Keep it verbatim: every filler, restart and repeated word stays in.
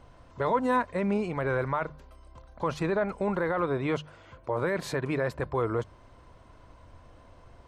Begoña, Emi y María del Mar consideran un regalo de Dios poder servir a este pueblo.